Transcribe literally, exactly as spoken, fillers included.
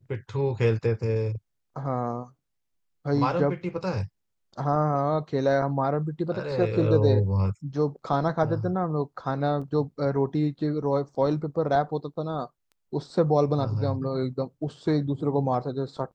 पिट्ठू खेलते थे। हाँ भाई मारम जब। पिट्टी पता है? हाँ हाँ खेला है, हम मारम पिट्टी पता अरे किसके साथ खेलते थे? वो बहुत। जो खाना खाते थे हाँ ना हम लोग, खाना जो अ, रोटी के फॉइल पेपर रैप होता था ना, उससे बॉल हाँ बनाते थे हाँ। हम लोग, एकदम उससे एक दूसरे को मारते थे, सट